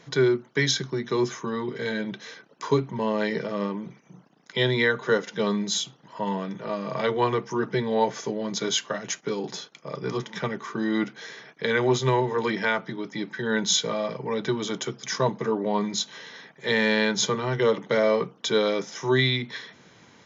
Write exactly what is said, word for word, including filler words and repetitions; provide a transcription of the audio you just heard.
to basically go through and put my um, anti-aircraft guns on. Uh, I wound up ripping off the ones I scratch built. Uh, they looked kind of crude, and I wasn't overly happy with the appearance. Uh, what I did was I took the trumpeter ones, and so now I got about uh, three